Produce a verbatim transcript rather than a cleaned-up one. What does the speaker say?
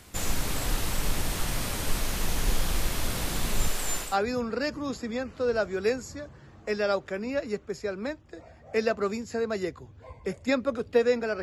Ha habido un recrudecimiento de la violencia en la Araucanía y especialmente en la provincia de Malleco. Es tiempo que usted venga a la